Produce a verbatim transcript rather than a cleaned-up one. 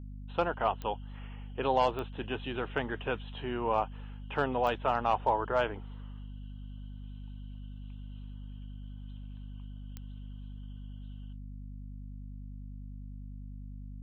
center console, it allows us to just use our fingertips to uh, turn the lights on and off while we're driving.